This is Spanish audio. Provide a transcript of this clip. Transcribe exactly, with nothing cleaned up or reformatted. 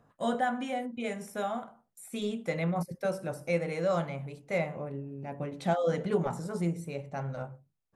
O también pienso, si tenemos estos, los edredones, ¿viste? O el acolchado de plumas, eso sí sigue estando.